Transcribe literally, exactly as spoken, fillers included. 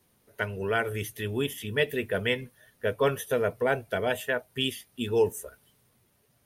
Rectangular distribuït simètricament que consta de planta baixa, pis i golfes.